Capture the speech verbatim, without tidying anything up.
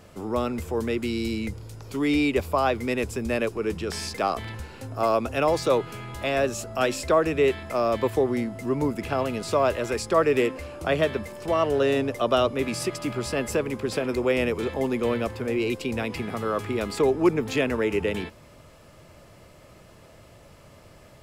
run for maybe three to five minutes and then it would have just stopped. Um, and also, as I started it, uh, before we removed the cowling and saw it, as I started it, I had the throttle in about maybe sixty percent, seventy percent of the way, and it was only going up to maybe eighteen, nineteen hundred R P M, so it wouldn't have generated any